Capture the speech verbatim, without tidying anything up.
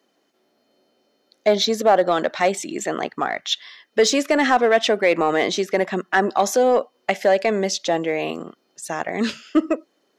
And she's about to go into Pisces in like March. But she's going to have a retrograde moment, and she's going to come. I'm also, I feel like I'm misgendering Saturn.